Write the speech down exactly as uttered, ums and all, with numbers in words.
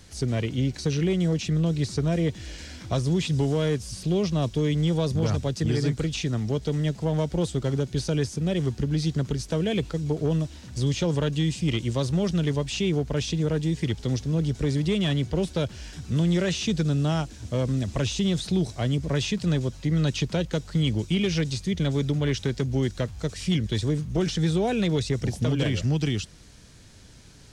сценарий. И, к сожалению, очень многие сценарии озвучить бывает сложно, а то и невозможно, да, по тем или иным причинам. Вот у меня к вам вопрос. Вы когда писали сценарий, вы приблизительно представляли, как бы он звучал в радиоэфире? И возможно ли вообще его прочтение в радиоэфире? Потому что многие произведения, они просто, ну, не рассчитаны на э, прочтение вслух. Они рассчитаны вот именно читать как книгу. Или же действительно вы думали, что это будет как, как фильм? То есть вы больше визуально его себе представляли? Мудришь, мудришь.